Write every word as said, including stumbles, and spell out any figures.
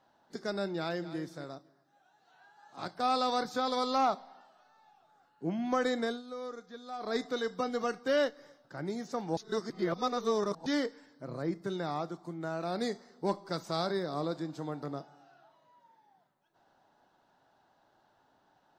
ఇంతకన్నా న్యాయం చేశాడా? అకాల వర్షాల వల్ల ఉమ్మడి నెల్లూరు జిల్లా రైతులు ఇబ్బంది పడితే కనీసం యమనతో వచ్చి రైతుల్ని ఆదుకున్నాడా అని ఒక్కసారి ఆలోచించమంటున్నా.